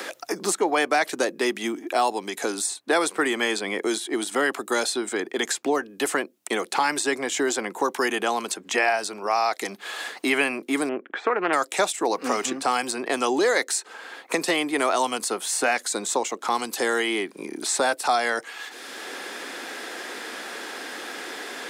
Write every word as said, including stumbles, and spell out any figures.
let's go way back to that debut album because that was pretty amazing. It was it was very progressive. It, it explored different you know time signatures and incorporated elements of jazz and rock and even even sort of an orchestral approach mm-hmm. at times. And, and the lyrics contained you know elements of sex and social commentary, satire.